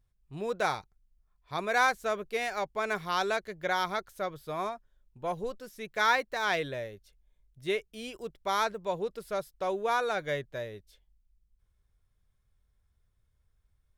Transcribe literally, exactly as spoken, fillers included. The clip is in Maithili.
मुदा, हमरासभकेँ अपन हालक ग्राहकसभसँ बहुत सिकाइति आयल अछि जे ई उत्पाद बहुत सस्तौआ लगैत अछि।